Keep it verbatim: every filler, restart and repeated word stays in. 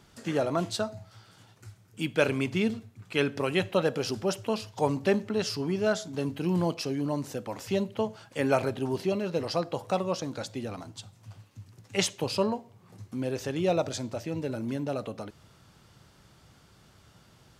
Castilla-La Mancha y permitir que el proyecto de presupuestos contemple subidas de entre un ocho y un once por ciento en las retribuciones de los altos cargos en Castilla-La Mancha. Esto solo merecería la presentación de la enmienda a la totalidad.